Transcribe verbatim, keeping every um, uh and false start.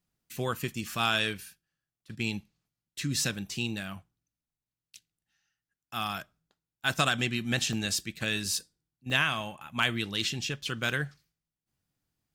four fifty-five to being two seventeen now. Uh, I thought I'd maybe mention this because now my relationships are better.